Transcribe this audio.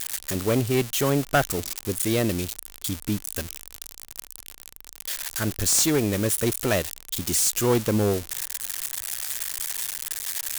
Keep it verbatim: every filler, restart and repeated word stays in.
and when he had joined battle with the enemy, he beat them. And pursuing them as they fled, he destroyed them all.